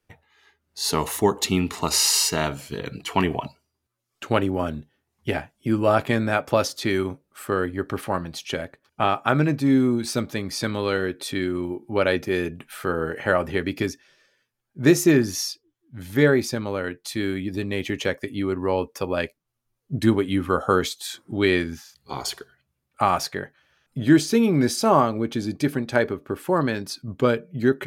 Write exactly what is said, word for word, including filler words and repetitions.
So fourteen plus seven, twenty-one. twenty-one. Yeah, you lock in that plus two for your performance check. Uh, I'm going to do something similar to what I did for Harold here, because this is very similar to the nature check that you would roll to like do what you've rehearsed with Oscar. Oscar. You're singing this song, which is a different type of performance, but you're